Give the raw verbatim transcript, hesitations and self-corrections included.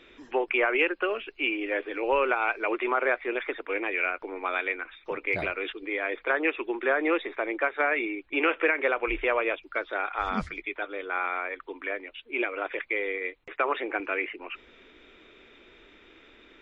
boquiabiertos y desde luego la, la última reacción es que se ponen a llorar como magdalenas, porque claro. claro, es un día extraño, su cumpleaños, y están en casa y, y no esperan que la policía vaya a su casa a felicitarle la, el cumpleaños, y la verdad es que estamos encantadísimos.